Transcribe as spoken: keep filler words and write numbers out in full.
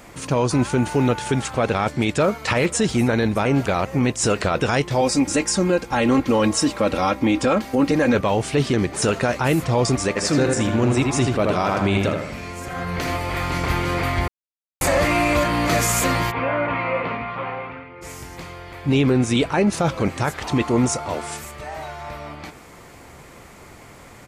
fünftausendfünfhundertfünf Quadratmeter, teilt sich in einen Weingarten mit ca. dreitausendsechshunderteinundneunzig Quadratmeter und in eine Baufläche mit ca. eintausendsechshundertsiebenundsiebzig Quadratmeter. Nehmen Sie einfach Kontakt mit uns auf.